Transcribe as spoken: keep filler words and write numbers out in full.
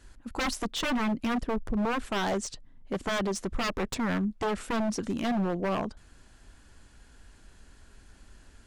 Of course, the children anthropomorphized, if that is the proper term, their friends of the animal world.